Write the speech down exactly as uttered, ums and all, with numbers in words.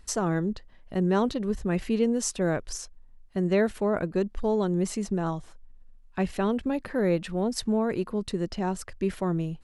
armed, and mounted with my feet in the stirrups, and therefore a good pull on Missy's mouth, I found my courage once more equal to the task before me.